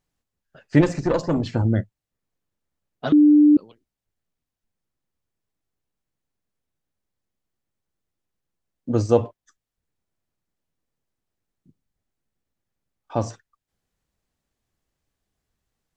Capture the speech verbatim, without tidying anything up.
في ناس كتير اصلا مش فاهماه. انا بالظبط. حصل.